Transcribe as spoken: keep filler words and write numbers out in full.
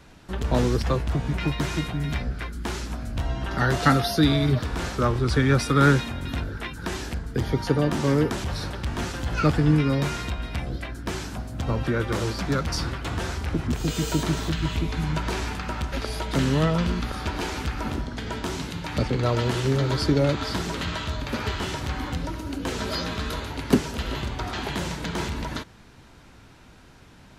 all of the stuff. I kind of see that I was just here yesterday. They fixed it up, but nothing new though. Not the edges yet. Turn around. I think that one's new. I can see that.